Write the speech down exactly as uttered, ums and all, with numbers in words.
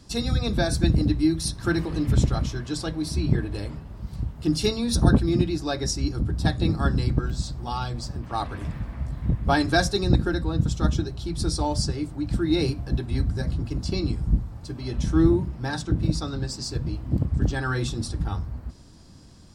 Continuing investment in Dubuque's critical infrastructure, just like we see here today, continues our community's legacy of protecting our neighbors' lives and property. By investing in the critical infrastructure that keeps us all safe, we create a Dubuque that can continue to be a true masterpiece on the Mississippi for generations to come.